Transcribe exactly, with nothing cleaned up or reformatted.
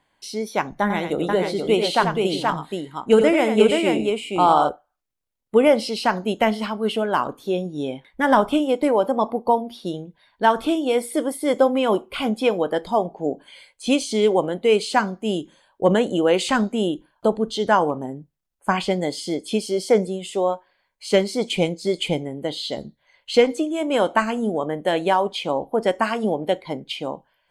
思想当然有一个是对上帝上帝哈，有的人有的人也许呃不认识上帝，但是他会说老天爷，那老天爷对我这么不公平，老天爷是不是都没有看见我的痛苦？其实我们对上帝，我们以为上帝都不知道我们发生的事，其实圣经说神是全知全能的神，神今天没有答应我们的要求或者答应我们的恳求，